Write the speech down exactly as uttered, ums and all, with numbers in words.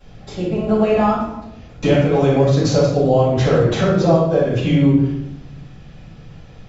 keeping the weight off? Definitely more successful long term. It turns out that if you